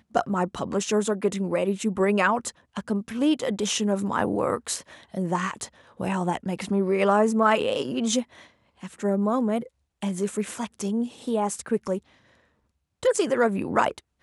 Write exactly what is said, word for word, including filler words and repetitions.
but my publishers are getting ready to bring out a complete edition of my works, and that, well, that makes me realize my age. After a moment, as if reflecting, he asked quickly, "Does either of you write